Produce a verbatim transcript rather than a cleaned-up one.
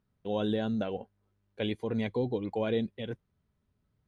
Hegoaldean dago, Kaliforniako golkoaren ertzean.